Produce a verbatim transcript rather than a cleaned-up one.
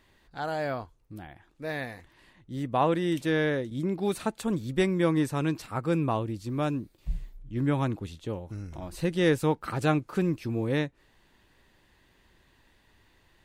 알아요. 네. 네. 이 마을이 이제 인구 사천이백 명이 사는 작은 마을이지만 유명한 곳이죠. 음. 어, 세계에서 가장 큰 규모의